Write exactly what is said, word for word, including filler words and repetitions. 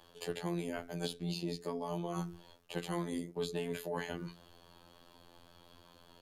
Tertonia, and the species Galloma tertoni was named for him.